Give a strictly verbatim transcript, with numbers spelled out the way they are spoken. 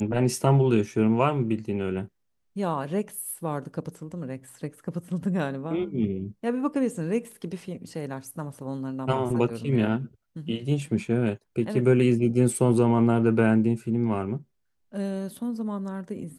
Ben İstanbul'da yaşıyorum. Var mı bildiğin öyle? Ya Rex vardı, kapatıldı mı Rex? Rex kapatıldı galiba. Hmm. Ya bir bakabilirsin, Rex gibi film şeyler, sinema salonlarından Tamam bahsediyorum bakayım yani. ya. Hı hı. İlginçmiş evet. Peki Evet. böyle izlediğin son zamanlarda beğendiğin film var mı? Ee, son zamanlarda